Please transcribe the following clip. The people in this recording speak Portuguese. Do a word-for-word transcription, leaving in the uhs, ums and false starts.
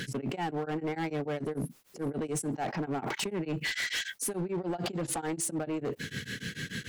But again, we're in an area where there there really isn't that kind of opportunity. So we were lucky to find somebody that